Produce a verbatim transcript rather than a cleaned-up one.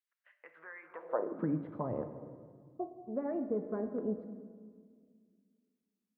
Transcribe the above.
It's very different for each client. It's very different for each